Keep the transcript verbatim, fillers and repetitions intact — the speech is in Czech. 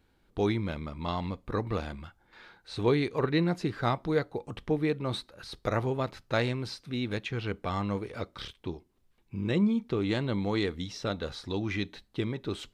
pojmem mám problém. Svoji ordinaci chápu jako odpovědnost spravovat tajemství Večeře Pánovy a křtu. Není to jen moje výsada sloužit těmito